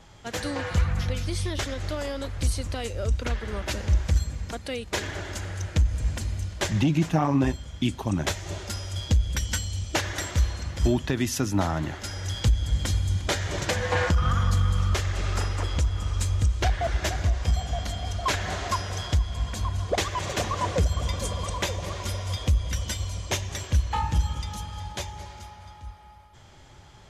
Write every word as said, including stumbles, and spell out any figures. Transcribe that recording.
А tu pritisneš na to i onda ti se taj program otvori. A to je ikona. Digitalne ikone. Putevi saznanja.